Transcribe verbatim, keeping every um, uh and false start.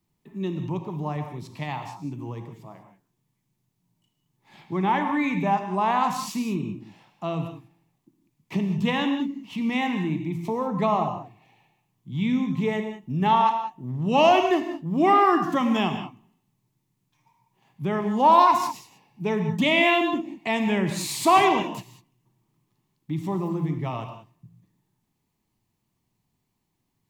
written in the book of life was cast into the lake of fire. When I read that last scene of condemned humanity before God, you get not one word from them. They're lost, they're damned, and they're silent before the living God.